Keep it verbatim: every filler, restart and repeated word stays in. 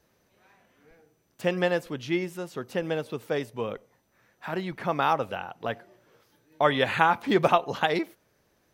ten minutes with Jesus or ten minutes with Facebook? How do you come out of that? Like, are you happy about life?